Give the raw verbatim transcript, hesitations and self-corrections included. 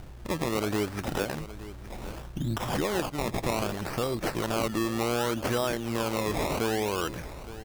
That's what we're gonna do for today. Join us next time, folks, when I'll do more Giant Nano Sword.